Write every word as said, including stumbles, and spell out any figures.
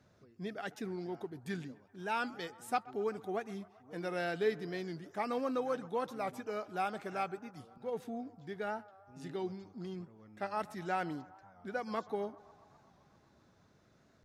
ni ɓe accirol ngo ko ɓe dilli laamɓe sappo woni ko waɗi e nder leydi meyni ndi ka noon wonno woodi goto laatiɗo laamake laaɓe ɗiɗi go'o fuu diga jigaw min kan arti laami ɗiɗaɓe makko